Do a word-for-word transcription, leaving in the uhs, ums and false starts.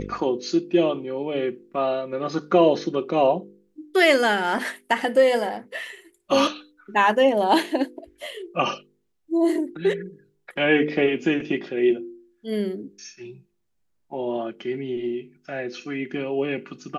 口吃掉牛尾巴，难道是告诉的告对了，答对了，恭喜啊你答对了。啊？可以可以，这一题可以的。嗯。行，我给你再出一个，我也不知道。